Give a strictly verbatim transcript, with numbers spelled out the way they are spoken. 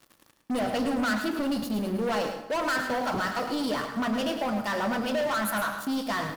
เหนือไปดูมาที่พื้นอีกทีหนึ่งด้วยว่ามาโต๊ะกับมาเก้าอี้อ่ะมันไม่ได้ปนกันแล้วมันไม่ได้วางสลับที่กัน